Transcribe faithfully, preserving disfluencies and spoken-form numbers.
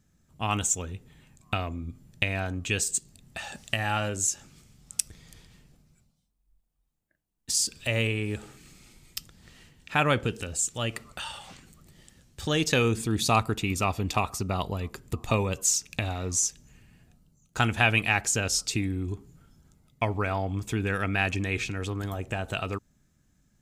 honestly. Um, and just as a, how do I put this? Like, Plato through Socrates often talks about like the poets as kind of having access to a realm through their imagination or something like that that other